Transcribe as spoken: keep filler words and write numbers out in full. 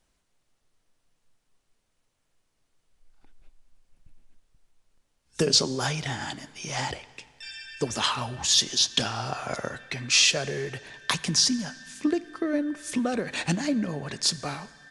There's a light on in the attic. Though the house is dark and shuttered, I can see a flicker and flutter, and I know what it's about.